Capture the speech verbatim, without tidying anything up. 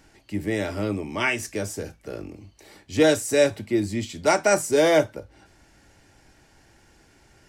que vem errando mais que acertando. Já é certo que existe data certa